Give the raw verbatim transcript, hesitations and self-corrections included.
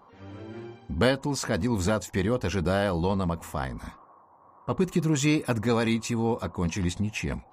Беттл сходил взад-вперед, ожидая Лона Макфайна. Попытки друзей отговорить его окончились ничем.